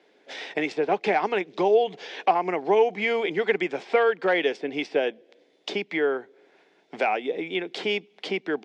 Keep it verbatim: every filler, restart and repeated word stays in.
And he said, okay, I'm going to gold, uh, I'm going to robe you, and you're going to be the third greatest. And he said, keep your value, you know, keep keep your